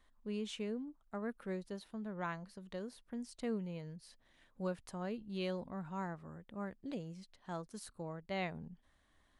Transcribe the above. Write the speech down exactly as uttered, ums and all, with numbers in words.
we assume are recruited from the ranks of those Princetonians who have taught Yale or Harvard, or at least held the score down.